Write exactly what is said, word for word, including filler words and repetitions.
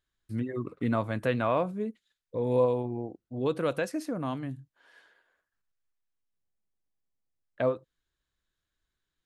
mil e noventa e nove, ou o outro eu até esqueci o nome. É o,